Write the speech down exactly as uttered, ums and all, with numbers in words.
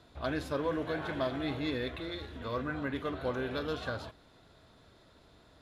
आणि सर्व लोकांची मागणी ही आहे की गव्हर्नमेंट मेडिकल कॉलेजला जर शासन